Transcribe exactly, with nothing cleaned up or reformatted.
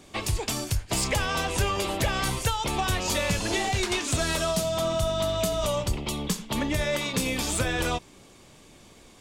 Wskazówka cofa się mniej niż zero. Mniej niż zero.